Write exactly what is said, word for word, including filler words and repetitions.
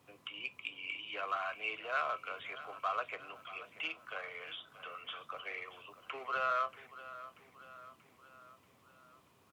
antic i hi ha l'anella que circumval aquest nucli antic, que és doncs, el carrer u d'octubre,